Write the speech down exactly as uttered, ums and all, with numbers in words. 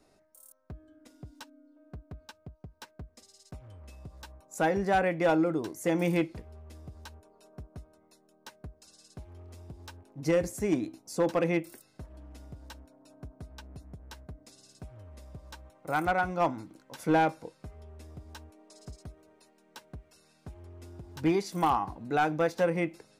Sailaja Reddy Alludu semi hit. Jersey super hit. Ranarangam flop. Bhishma block buster hit.